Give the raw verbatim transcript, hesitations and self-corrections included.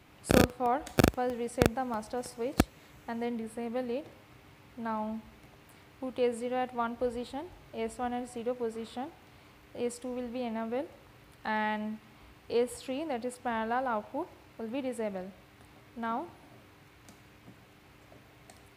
So for first reset the master switch and then disable it. Now put S zero at one position, S one at zero position, S two will be enabled and S three, that is parallel output, will be disabled. Now